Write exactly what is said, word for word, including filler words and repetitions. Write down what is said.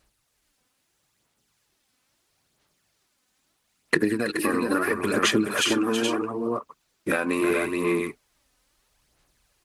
كده كده الأكشن، أنا بحب الأكشن عشان هو يعني يعني